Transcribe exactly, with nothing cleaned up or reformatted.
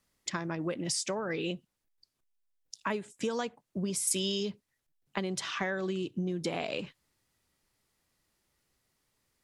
time eyewitness story, I feel like we see an entirely new day.